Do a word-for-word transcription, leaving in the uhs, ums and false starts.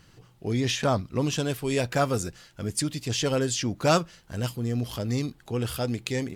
או יהיה שם, לא משנה איפה יהיה הקו הזה. המציאות תתיישר על איזשהו קו, אנחנו נהיה מוכנים, כל אחד מכם